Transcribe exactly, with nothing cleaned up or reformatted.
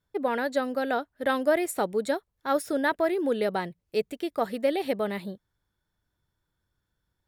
ବଣ ଜଙ୍ଗଲ ରଙ୍ଗରେ ସବୁଜ ଆଉ ସୁନା ପରି ମୂଲ୍ୟବାନ, ଏତିକି କହିଦେଲେ ହେବ ନାହିଁ ।